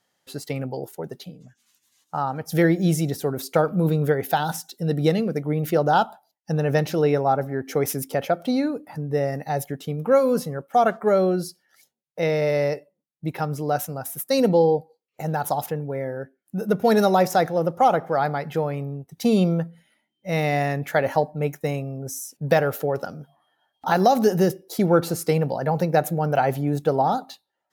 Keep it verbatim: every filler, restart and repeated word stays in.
sustainable for the team. Um, it's very easy to sort of start moving very fast in the beginning with a greenfield app, and then eventually a lot of your choices catch up to you. And then as your team grows and your product grows, it becomes less and less sustainable. And that's often where the, the point in the life cycle of the product where I might join the team and try to help make things better for them. I love the, the keyword sustainable. I don't think that's one that I've used a lot.